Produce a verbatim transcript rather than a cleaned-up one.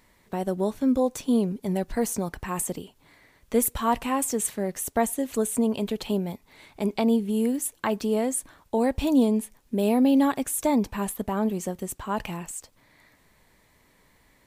by the Wolf and Bull team in their personal capacity. This podcast is for expressive listening entertainment, and any views, ideas, or opinions may or may not extend past the boundaries of this podcast.